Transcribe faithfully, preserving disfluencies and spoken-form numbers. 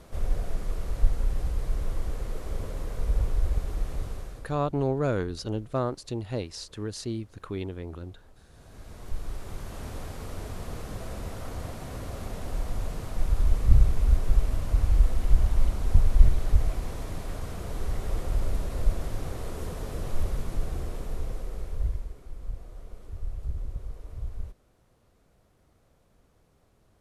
The Cardinal rose and advanced in haste to receive the Queen of England.